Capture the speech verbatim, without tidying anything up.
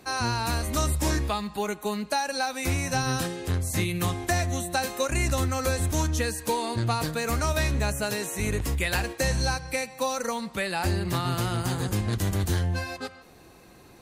Nos culpan por contar la vida. Si no te gusta el corrido, no lo escuches, compa. Pero no vengas a decir que el arte es la que corrompe el alma.